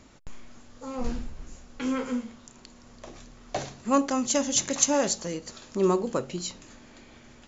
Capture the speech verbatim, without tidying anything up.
вон там чашечка чая стоит, не могу попить.